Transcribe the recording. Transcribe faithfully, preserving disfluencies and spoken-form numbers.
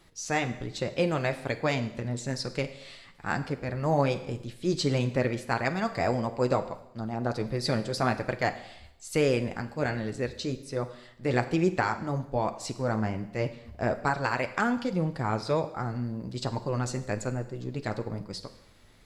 semplice e non è frequente, nel senso che anche per noi è difficile intervistare, a meno che uno poi dopo non è andato in pensione, giustamente, perché se ancora nell'esercizio dell'attività non può sicuramente eh, parlare anche di un caso um, diciamo con una sentenza andata in giudicato come in questo.